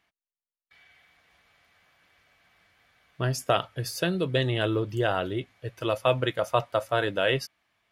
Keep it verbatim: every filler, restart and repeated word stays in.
Maestà, essendo beni allodiali, et la fabbrica fatta fare da essi